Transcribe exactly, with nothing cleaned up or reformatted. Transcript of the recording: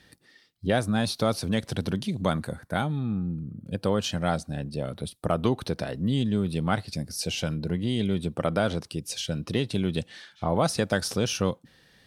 Я знаю ситуацию в некоторых других банках, там это очень разные отделы. То есть продукт — это одни люди, маркетинг — это совершенно другие люди, продажи — это какие-то совершенно третьи люди. А у вас, я так слышу,